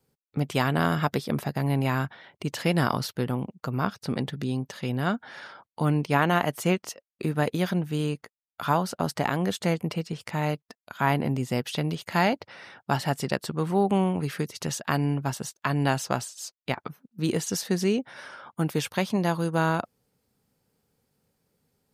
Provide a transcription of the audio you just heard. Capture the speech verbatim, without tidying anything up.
Mit Jana habe ich im vergangenen Jahr die Trainerausbildung gemacht zum Into-Being-Trainer. Und Jana erzählt über ihren Weg raus aus der Angestellten-Tätigkeit rein in die Selbstständigkeit. Was hat sie dazu bewogen? Wie fühlt sich das an? Was ist anders? Was, ja, wie ist es für sie? Und wir sprechen darüber,